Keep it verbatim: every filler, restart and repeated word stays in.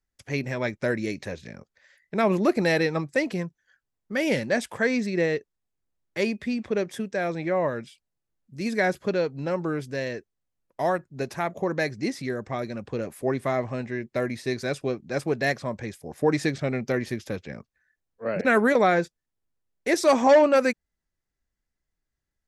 Peyton had like thirty-eight touchdowns. And I was looking at it and I'm thinking, man, that's crazy that A P put up two thousand yards. These guys put up numbers that are the top quarterbacks this year are probably going to put up forty-five hundred, thirty-six. That's what that's what Dak's on pace for, forty-six hundred, thirty-six touchdowns. Right. Then I realized it's a whole nother